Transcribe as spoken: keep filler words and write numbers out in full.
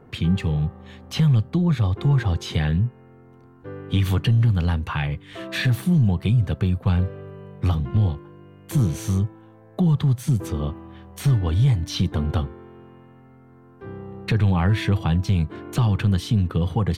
贫穷欠了多少多少钱。一副真正的烂牌是父母给你的悲观、冷漠、自私、过度自责、自我厌弃等等。这种儿时环境造成的性格或者